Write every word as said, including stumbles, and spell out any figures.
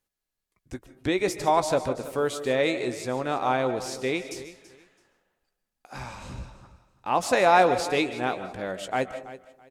The biggest toss-up of the first day is Zona, Iowa State. I'll say Iowa State in that one, Parrish. I,